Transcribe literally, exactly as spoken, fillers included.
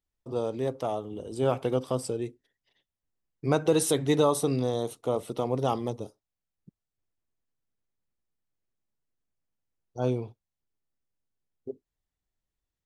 ده اللي هي بتاع ال- ذوي احتياجات خاصة دي، مادة لسه جديدة أصلا في ك- في تمريض عامة. أيوه.